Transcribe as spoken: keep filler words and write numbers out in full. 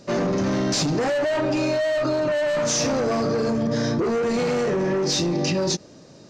지나간 기억으로 추억은 우리를 지켜줘.